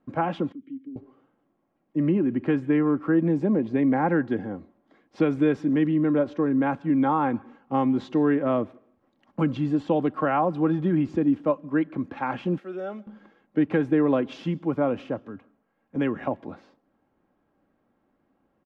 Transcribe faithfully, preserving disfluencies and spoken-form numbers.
compassion for people immediately because they were created in his image. They mattered to him. It says this, and maybe you remember that story in Matthew nine, um, the story of when Jesus saw the crowds. What did he do? He said he felt great compassion for them because they were like sheep without a shepherd, and they were helpless.